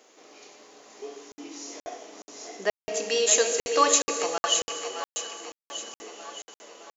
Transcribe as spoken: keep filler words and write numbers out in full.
Да я тебе еще цветочки положу.